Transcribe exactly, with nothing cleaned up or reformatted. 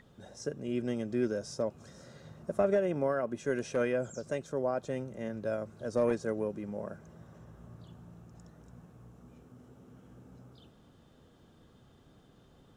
sit in the evening and do this. So if I've got any more, I'll be sure to show you. But thanks for watching, and uh, as always, there will be more.